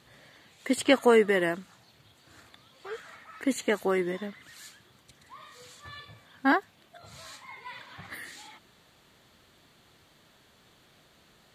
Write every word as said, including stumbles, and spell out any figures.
Pechga qo'yib beram. Pechga qo'yib beram. Ha?